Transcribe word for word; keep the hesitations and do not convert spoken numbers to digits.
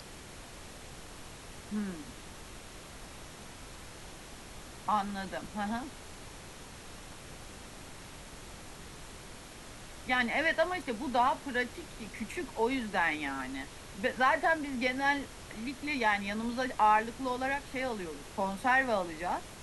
Hımm. Anladım. Hı hı. Yani, evet ama, işte, bu daha pratik ki küçük o yüzden yani. Ve zaten biz genellikle, yani, yanımıza ağırlıklı olarak şey alıyoruz, konserve alacağız.